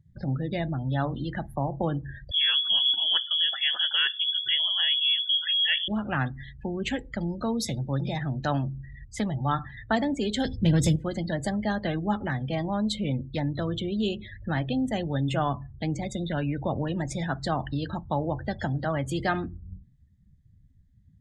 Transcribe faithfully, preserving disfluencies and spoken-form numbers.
同佢嘅盟友以及伙伴，烏克蘭付出更高成本嘅行動。聲明話，拜登指出，美國政府正在增加對烏克蘭嘅安全、人道主義同埋經濟援助，並且正在與國會密切合作，以確保獲得更多嘅資金。